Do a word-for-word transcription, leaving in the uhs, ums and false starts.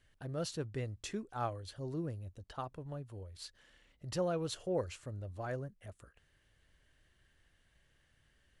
I must have been two hours hallooing at the top of my voice until I was hoarse from the violent effort.